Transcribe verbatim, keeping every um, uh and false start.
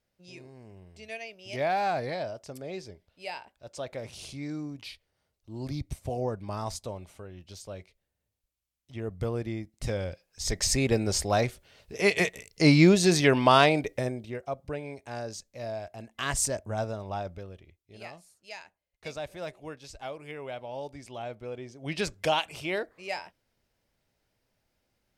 you. Mm. Do you know what I mean? Yeah, yeah, that's amazing. Yeah. That's like a huge leap forward milestone for you, just like your ability to succeed in this life. It, it, it uses your mind and your upbringing as uh, an asset rather than a liability, you know? Yes, yeah. Because I feel like we're just out here. We have all these liabilities. We just got here. Yeah.